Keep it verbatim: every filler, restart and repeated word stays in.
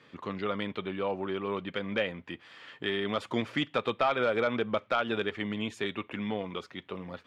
il congelamento degli ovuli dei loro dipendenti, eh, una sconfitta totale della grande battaglia delle femministe di tutto il mondo, ha scritto